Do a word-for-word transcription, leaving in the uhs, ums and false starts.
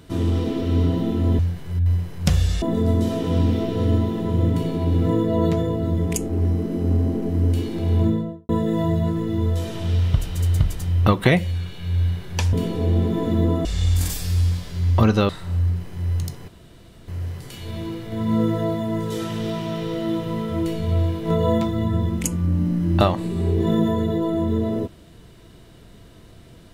Okay. What are those? Oh.